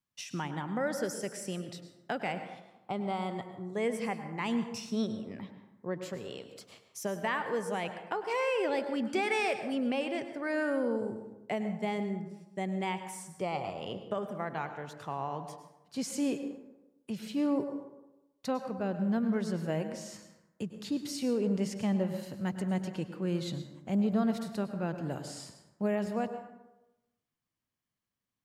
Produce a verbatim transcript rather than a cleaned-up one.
my number, so six seemed okay. And then Liz had nineteen retrieved. So that was like, okay, like we did it. We made it through. And then the next day, both of our doctors called. You see, if you talk about numbers of eggs, it keeps you in this kind of mathematical equation, and you don't have to talk about loss. Whereas what